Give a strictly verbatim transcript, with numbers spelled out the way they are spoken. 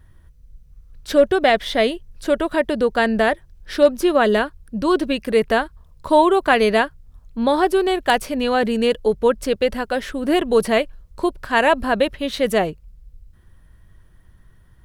ছোট ব্যবসায়ী, ছোটখাটো দোকানদার, সবজিওয়ালা, দুধ বিক্রেতা, ক্ষৌরকারেরা মহাজনের কাছে নেওয়া ঋণের ওপর চেপে থাকা সুদের বোঝায় খুব খারাপভাবে ফেঁসে যায়।